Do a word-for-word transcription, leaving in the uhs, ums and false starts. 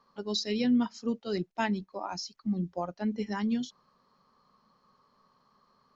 serían más fruto del pánico, así como importantes daños